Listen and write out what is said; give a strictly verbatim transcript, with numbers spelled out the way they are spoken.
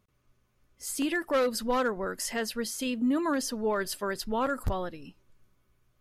Cedar Grove's waterworks has received numerous awards for its water quality.